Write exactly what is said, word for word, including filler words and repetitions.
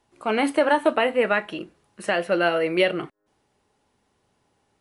Con este brazo parece Bucky, o sea, el soldado de invierno.